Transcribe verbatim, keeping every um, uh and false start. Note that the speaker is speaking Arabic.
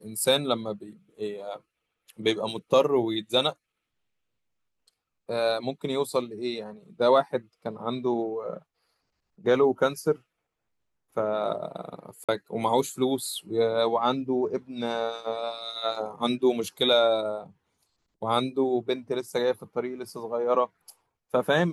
الإنسان لما بيبقى, بيبقى مضطر ويتزنق، آه، ممكن يوصل لإيه. يعني ده واحد كان عنده آه، جاله كانسر، ف... ف... ومعهوش فلوس، و- وعنده ابن آه، عنده مشكلة، وعنده بنت لسه جاية في الطريق لسه صغيرة. ففاهم